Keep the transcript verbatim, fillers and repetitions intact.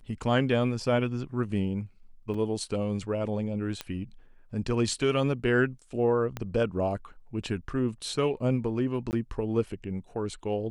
He climbed down the side of the ravine, the little stones rattling under his feet, until he stood on the bared floor of the bedrock, which had proved so unbelievably prolific in coarse gold.